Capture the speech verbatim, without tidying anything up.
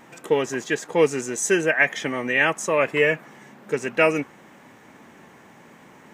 causes just causes a scissor action on the outside here, because it doesn't